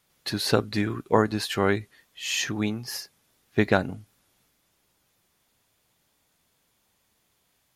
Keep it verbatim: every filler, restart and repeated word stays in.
to subdue or destroy Shuin's Veganum.